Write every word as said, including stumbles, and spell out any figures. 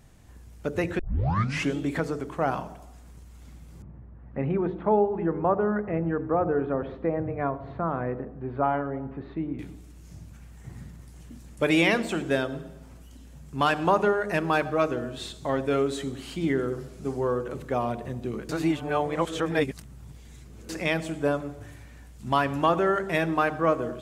but they couldn't because of the crowd. And he was told, "Your mother and your brothers are standing outside, desiring to see you." But he answered them, "My mother and my brothers are those who hear the word of God and do it." He answered them, "My mother and my brothers